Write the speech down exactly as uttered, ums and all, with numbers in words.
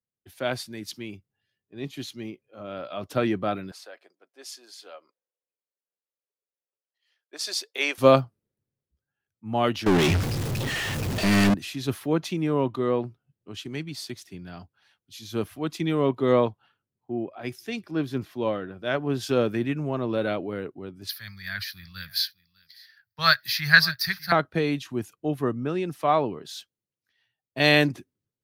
It fascinates me and interests me. Uh, I'll tell you about it in a second. But this is um, this is Ava Marjorie, and she's a fourteen-year-old girl, or she may be sixteen now. But she's a fourteen-year-old girl who I think lives in Florida. That was uh, they didn't want to let out where where this family actually lives. But she has a TikTok page with over a million followers. And